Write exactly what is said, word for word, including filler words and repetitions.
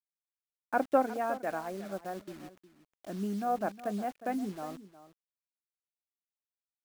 Ar doriad yr Ail Ryfel Byd, ymunodd â'r Llynges Frenhinol